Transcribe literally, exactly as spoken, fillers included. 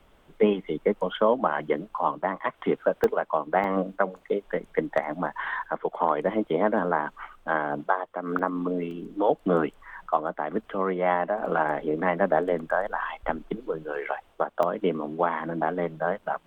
Đây thì cái con số mà vẫn còn đang active, tức là còn đang trong cái tình trạng mà phục hồi đó anh chị, đó là à, ba trăm năm mươi mốt người. Còn ở tại Victoria đó là hiện nay nó đã lên tới là hai trăm chín mươi người rồi, và tối đêm hôm qua nó đã lên tới là